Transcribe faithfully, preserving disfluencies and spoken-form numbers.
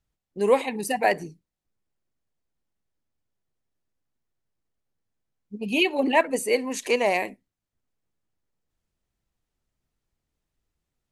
نروح المسابقة دي، نجيب ونلبس، ايه المشكلة يعني؟